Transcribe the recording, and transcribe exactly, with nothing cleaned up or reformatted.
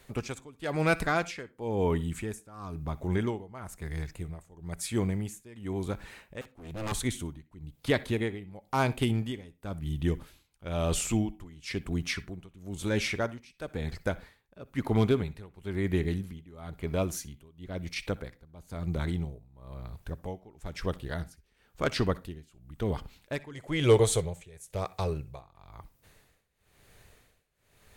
Ci ascoltiamo una traccia e poi Fiesta Alba con le loro maschere, perché è una formazione misteriosa, è qui nei nostri studi, quindi chiacchiereremo anche in diretta video uh, su Twitch, twitch.tv slash Radio Città Aperta. Uh, più comodamente lo potete vedere il video anche dal sito di Radio Città Aperta, basta andare in home, uh, tra poco lo faccio partire, anzi faccio partire subito, va. Eccoli qui, loro sono Fiesta Alba.